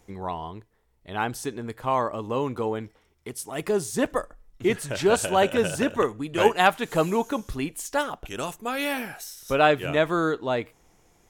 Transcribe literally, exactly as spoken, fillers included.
wrong, and I'm sitting in the car alone going, it's like a zipper. It's just like a zipper. We don't right. have to come to a complete stop. Get off my ass. But I've yeah. never, like,